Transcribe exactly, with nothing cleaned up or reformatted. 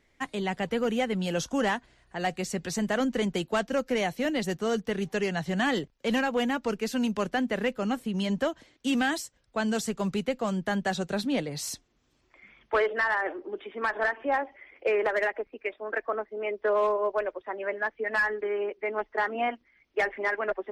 en la categoría de miel oscura, a la que se presentaron treinta y cuatro creaciones de todo el territorio nacional. Enhorabuena, porque es un importante reconocimiento y más cuando se compite con tantas otras mieles. Pues nada, muchísimas gracias. Eh, la verdad que sí que es un reconocimiento, bueno, pues a nivel nacional de, de nuestra miel, y al final, bueno, pues